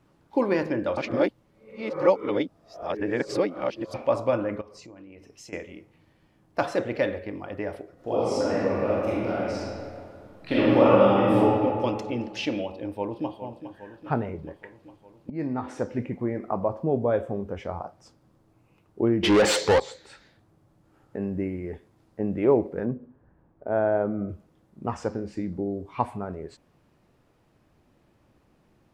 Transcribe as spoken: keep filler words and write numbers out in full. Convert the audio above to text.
Kull wieħed minn dawn x'noj jitproklawi stati direzzjoni għax tibqa' żball negozjonijiet serji. Taħseb li kellek imma idea fuq il-polza kienu kollha minn kont int b'xi mod involut magħhom. Ħanejdlek. Jien naħseb li kieku jinqabad mobile phone ta' xi ħadd u jiġi espost in the in the open, naħseb insibu ħafna nies.